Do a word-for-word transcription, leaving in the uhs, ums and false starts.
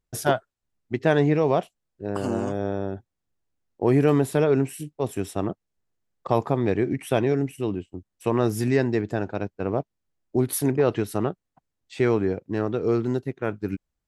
Mesela bir tane hero var. Ha. Ee, o hero mesela ölümsüzlük basıyor sana. Kalkan veriyor. üç saniye ölümsüz oluyorsun. Sonra Zillion diye bir tane karakter var. Ultisini bir atıyor sana. Şey oluyor. Ne o da öldüğünde tekrar diriliyor.